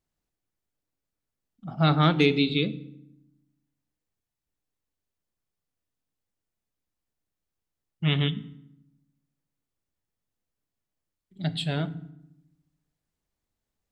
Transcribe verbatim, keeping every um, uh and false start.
हाँ हाँ, दे दीजिए। हम्म हम्म। अच्छा।